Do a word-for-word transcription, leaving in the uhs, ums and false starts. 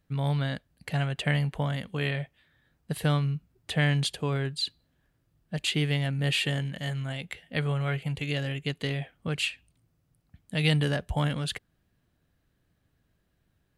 moment, kind of a turning point where the film turns towards achieving a mission and like everyone working together to get there, which again to that point was